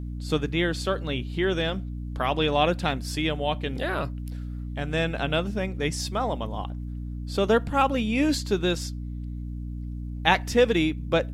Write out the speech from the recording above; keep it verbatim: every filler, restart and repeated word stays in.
So the deer certainly hear them, probably a lot of times see them walking. Yeah. And then another thing, they smell them a lot. So they're probably used to this activity, but